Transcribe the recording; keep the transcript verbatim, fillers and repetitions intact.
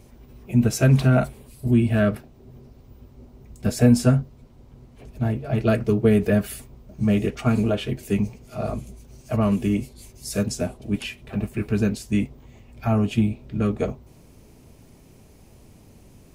In the center we have the sensor, and I, I like the way they've made a triangular shaped thing um, around the sensor, which kind of represents the R O G logo.